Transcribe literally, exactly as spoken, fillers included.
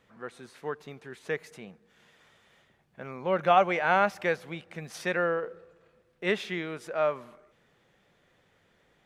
verses fourteen through sixteen. And Lord God, we ask as we consider issues of